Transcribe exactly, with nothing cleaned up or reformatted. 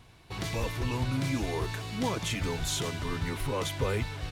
Buffalo, New York. Watch you don't sunburn your frostbite.